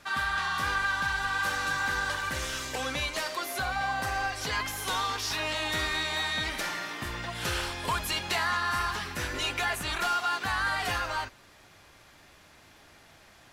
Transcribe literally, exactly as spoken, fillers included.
У меня кусочек суши, у тебя негазированная вода.